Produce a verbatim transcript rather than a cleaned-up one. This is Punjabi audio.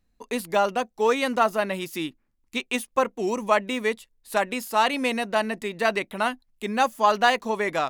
ਇਸ ਗੱਲ ਦਾ ਕੋਈ ਅੰਦਾਜ਼ਾ ਨਹੀਂ ਸੀ ਕਿ ਇਸ ਭਰਪੂਰ ਵਾਢੀ ਵਿੱਚ ਸਾਡੀ ਸਾਰੀ ਮਿਹਨਤ ਦਾ ਨਤੀਜਾ ਦੇਖਣਾ ਕਿੰਨਾ ਫਲਦਾਇਕ ਹੋਵੇਗਾ।